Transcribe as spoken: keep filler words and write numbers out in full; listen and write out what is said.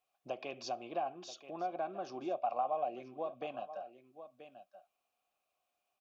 D'aquests emigrants, una gran majoria parlava la llengua vèneta.